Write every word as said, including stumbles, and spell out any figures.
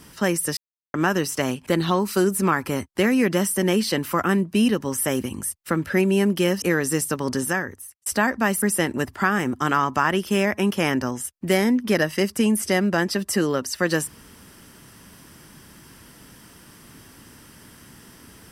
place to for Mother's Day than Whole Foods Market. They're your destination for unbeatable savings. From premium gifts, irresistible desserts. Start by percent with Prime on all body care and candles. Then get a fifteen-stem bunch of tulips for just